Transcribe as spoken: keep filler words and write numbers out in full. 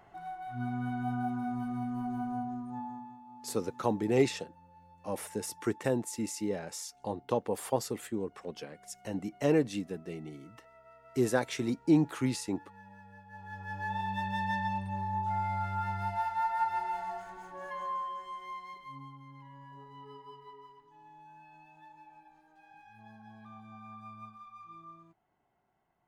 So the combination of this pretend C C S on top of fossil fuel projects and the energy that they need is actually increasing.